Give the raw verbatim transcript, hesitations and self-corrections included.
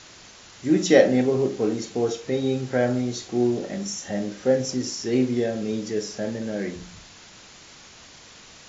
Joo-Chiat Neighborhood Police Force, Peiying Primary School, and Saint Francis Xavier Major Seminary.